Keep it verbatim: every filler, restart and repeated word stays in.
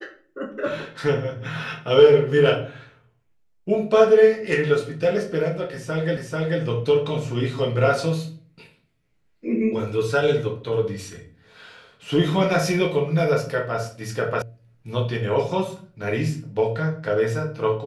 A ver, mira, un padre en el hospital esperando a que salga, le salga el doctor con su hijo en brazos. Ujú. Cuando sale el doctor dice, su hijo ha nacido con una discapac- discapacidad. No tiene ojos, nariz, boca, cabeza, tronco.